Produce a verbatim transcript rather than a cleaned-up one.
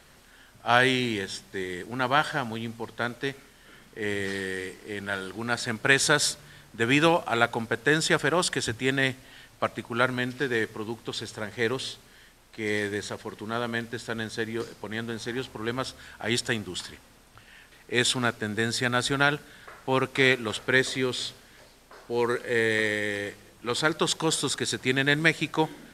Hay este, una baja muy importante eh, en algunas empresas debido a la competencia feroz que se tiene particularmente de productos extranjeros que desafortunadamente están en serio, poniendo en serios problemas a esta industria. Es una tendencia nacional porque los precios por eh, los altos costos que se tienen en México